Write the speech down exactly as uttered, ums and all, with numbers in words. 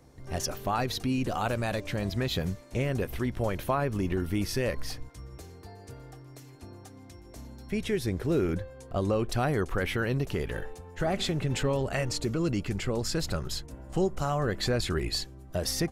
has a five-speed automatic transmission and a three point five liter V six. Features include a low tire pressure indicator, traction control and stability control systems, full power accessories, a six